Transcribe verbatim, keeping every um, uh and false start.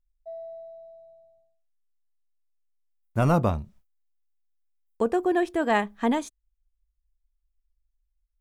ななばん、男の人が話し